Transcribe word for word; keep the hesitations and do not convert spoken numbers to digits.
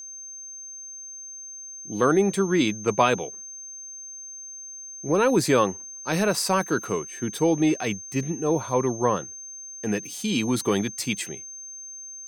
Learning to read the Bible. When I was young, I had a soccer coach who told me I didn't know how to run and that he was going to teach me.